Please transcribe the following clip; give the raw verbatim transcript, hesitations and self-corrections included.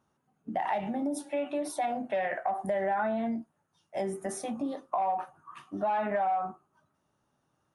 The administrative centre of the raion is the city of Gairagh.